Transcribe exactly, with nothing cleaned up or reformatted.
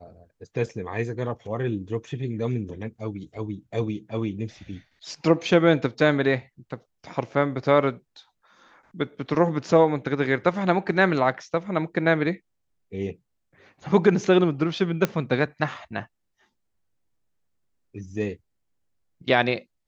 استسلم، عايز اجرب حوار الدروب شيبينج ده من زمان قوي قوي قوي قوي، نفسي فيه. دروب شيبينج انت بتعمل ايه؟ انت حرفيا بتعرض بت... بتروح بتسوق منتجات غير. طب احنا ممكن نعمل العكس. طب احنا ممكن نعمل ايه؟ ايه؟ احنا ممكن نستخدم الدروب شيبينج ده في منتجاتنا احنا. ازاي؟ يعني